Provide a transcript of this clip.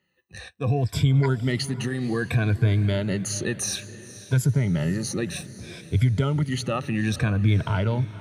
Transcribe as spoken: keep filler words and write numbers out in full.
The whole teamwork makes the dream work kind of thing, man. It's it's that's the thing, man. It's just like if you're done with your stuff and you're just kind of being idle,